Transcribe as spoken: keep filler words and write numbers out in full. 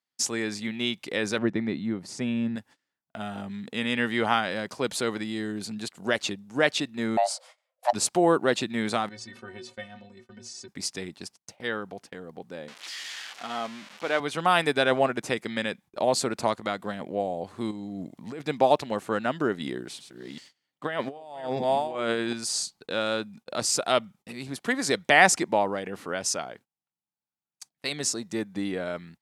as unique as everything that you have seen um, in interview high, uh, clips over the years, and just wretched, wretched news for the sport, wretched news, obviously, for his family, for Mississippi State. Just a terrible, terrible day. Um, but I was reminded that I wanted to take a minute also to talk about Grant Wahl, who lived in Baltimore for a number of years. Grant Wahl was uh, a, a, he was previously a basketball writer for S I. Famously did the um,